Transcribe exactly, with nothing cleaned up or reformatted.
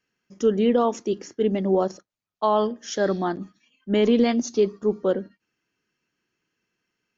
To lead off the experiment was Al Sherman, Maryland state trooper.